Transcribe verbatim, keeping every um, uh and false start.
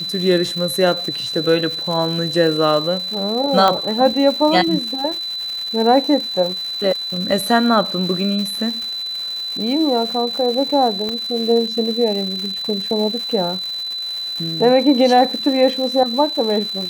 Kültür yarışması yaptık işte böyle puanlı cezalı. Ne Aa, e yaptın? hadi yapalım Yani biz de. Merak ettim. işte, e sen ne yaptın? Bugün iyisin. İyiyim ya kanka, eve geldim. Şimdi dedim seni bir arayayım. Bugün hiç konuşamadık ya. Hmm. Demek ki genel kültür yarışması yapmakla meşgulsün.